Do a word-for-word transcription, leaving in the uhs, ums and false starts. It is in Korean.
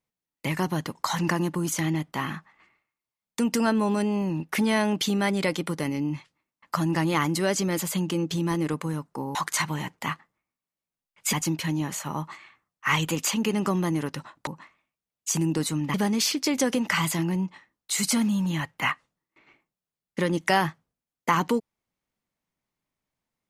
내가 봐도 건강해 보이지 않았다. 뚱뚱한 몸은 그냥 비만이라기보다는 건강이 안 좋아지면서 생긴 비만으로 보였고 벅차 보였다. 낮은 편이어서 아이들 챙기는 것만으로도 뭐 지능도 좀 낮은 집안의 실질적인 가장은 주전인이었다. 그러니까 나보고